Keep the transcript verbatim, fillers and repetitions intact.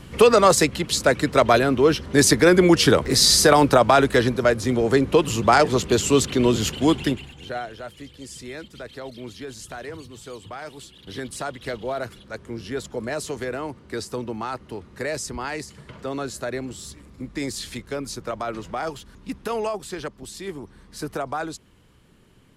Toda a nossa equipe está aqui trabalhando hoje nesse grande mutirão. Esse será um trabalho que a gente vai desenvolver em todos os bairros, as pessoas que nos escutem. Já, já fiquem cientes, daqui a alguns dias estaremos nos seus bairros. A gente sabe que agora, daqui a uns dias, começa o verão, a questão do mato cresce mais, então nós estaremos intensificando esse trabalho nos bairros. E tão logo seja possível, esse trabalho